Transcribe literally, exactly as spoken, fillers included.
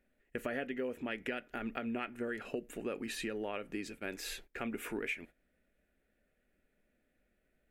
if I had to go with my gut, I'm I'm not very hopeful that we see a lot of these events come to fruition.